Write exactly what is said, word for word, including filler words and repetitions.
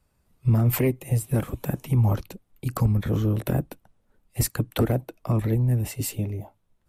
Manfred és derrotat i mort, i com a resultat és capturat el regne de Sicília.